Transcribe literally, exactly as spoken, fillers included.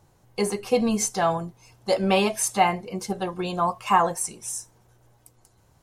is a kidney stone that may extend into the renal calyces.